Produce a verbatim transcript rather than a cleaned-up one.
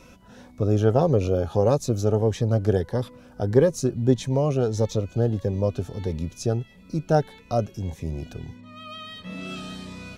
Podejrzewamy, że Horacy wzorował się na Grekach, a Grecy być może zaczerpnęli ten motyw od Egipcjan i tak ad infinitum.